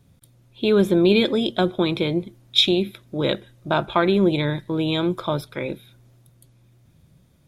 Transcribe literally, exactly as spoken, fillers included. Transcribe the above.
He was immediately appointed Chief Whip by party leader Liam Cosgrave.